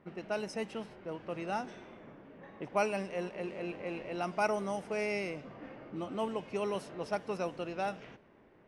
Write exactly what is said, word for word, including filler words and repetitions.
ante tales hechos de autoridad, el cual el, el, el, el, el amparo no fue, no, no bloqueó los, los actos de autoridad